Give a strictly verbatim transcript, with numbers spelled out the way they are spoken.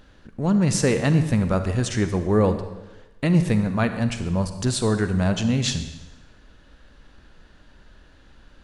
One may say anything about the history of the world, anything that might enter the most disordered imagination.